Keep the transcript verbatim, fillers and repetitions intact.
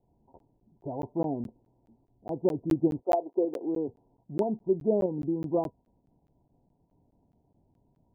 Tell a friend. That's right, Deacon. Sad to say that we're once again being brought